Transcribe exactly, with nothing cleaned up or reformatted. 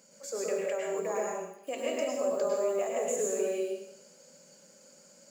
Rồi đập trong vũ đài, hiện vết thương của tôi đã được xử lý.